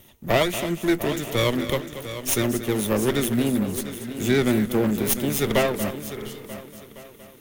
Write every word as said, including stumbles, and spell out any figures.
Baixa a amplitude térmica, sendo que os valores mínimos giram em torno dos quinze graus.